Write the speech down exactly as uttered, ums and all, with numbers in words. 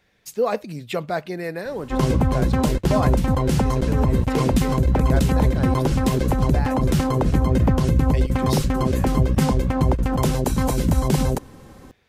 Still, I think he's jumped back in there now and just look at guys play. But his ability to take it, like I mean, that guy used to do it bad. And you just